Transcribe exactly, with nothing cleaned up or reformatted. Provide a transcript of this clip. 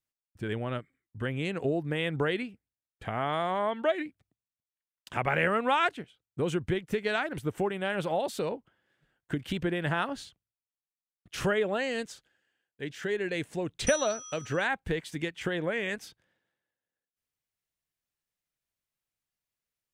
Do they want to bring in old man Brady? Tom Brady. How about Aaron Rodgers? Those are big-ticket items. The 49ers also could keep it in-house. Trey Lance, they traded a flotilla of draft picks to get Trey Lance.